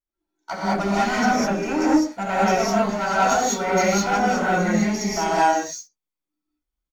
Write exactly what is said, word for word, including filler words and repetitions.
acompanyant els efectius per a les dues vegades jueves de les regions citades.